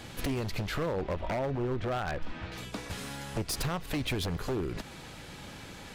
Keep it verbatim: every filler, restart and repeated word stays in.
and control of all-wheel drive. Its top features include